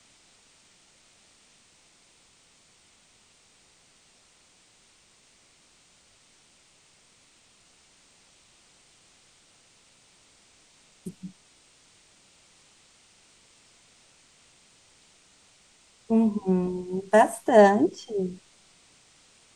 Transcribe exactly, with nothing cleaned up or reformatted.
Uhum, bastante.